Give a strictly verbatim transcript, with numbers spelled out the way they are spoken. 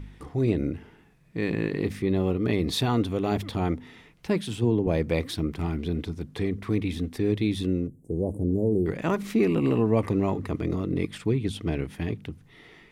When, uh, if you know what I mean. Sounds of a Lifetime takes us all the way back sometimes into the twenties and thirties and the rock and roll era. I feel a little rock and roll coming on next week, as a matter of fact.